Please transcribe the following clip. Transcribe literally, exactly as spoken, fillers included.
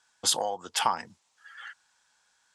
all the time.